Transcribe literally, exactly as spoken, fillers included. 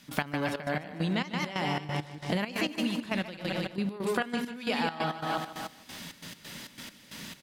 friendly with her. We met then, and then I think we kind of like, like, like we were friendly through Yael.